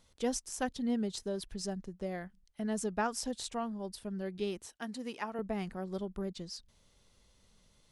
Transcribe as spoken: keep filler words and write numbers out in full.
just such an image those presented there, and as about such strongholds from their gates unto the outer bank are little bridges.